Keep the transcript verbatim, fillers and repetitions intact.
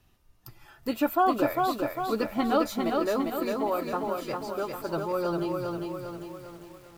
The Trafalgars, were the penultimate low-freeboard battleships built for the Royal Navy.